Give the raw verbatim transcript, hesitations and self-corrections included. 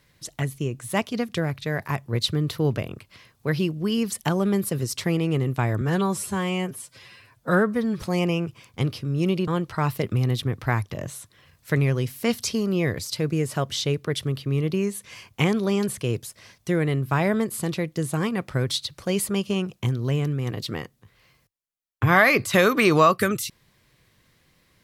as the executive director at Richmond Tool Bank, where he weaves elements of his training in environmental science, urban planning, and community nonprofit management practice. For nearly fifteen years, Toby has helped shape Richmond communities and landscapes through an environment-centered design approach to placemaking and land management. All right, Toby, welcome to